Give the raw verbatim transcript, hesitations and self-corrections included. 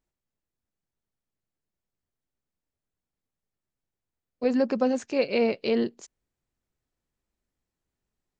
Pues lo que pasa es que eh, él